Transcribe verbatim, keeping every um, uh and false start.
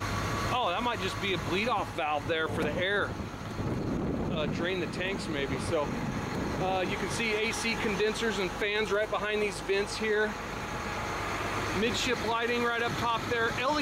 Oh, that might just be a bleed-off valve there for the air. Uh, drain the tanks maybe. So uh, you can see A C condensers and fans right behind these vents here. Midship lighting right up top there. L E D